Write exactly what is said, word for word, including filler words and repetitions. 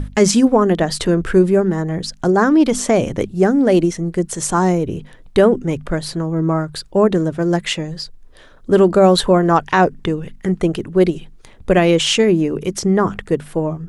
As you wanted us to improve your manners, allow me to say that young ladies in good society don't make personal remarks or deliver lectures. Little girls who are not out do it and think it witty, but I assure you it's not good form.